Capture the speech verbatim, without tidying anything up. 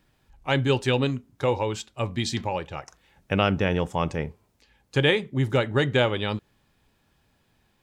I'm Bill Tillman, co-host of B C Polytalk. And I'm Daniel Fontaine. Today, we've got Greg Davignon.